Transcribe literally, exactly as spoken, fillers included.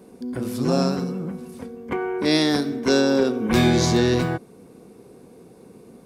of love and the music.